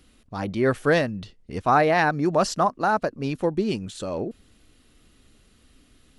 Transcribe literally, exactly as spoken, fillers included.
My dear friend, if I am, you must not laugh at me for being so.